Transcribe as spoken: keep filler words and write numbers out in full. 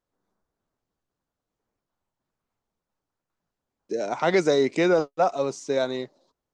حاجه زي كده لا، بس يعني